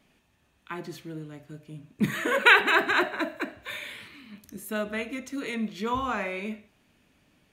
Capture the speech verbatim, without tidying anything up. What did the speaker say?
I just really like cooking. So they get to enjoy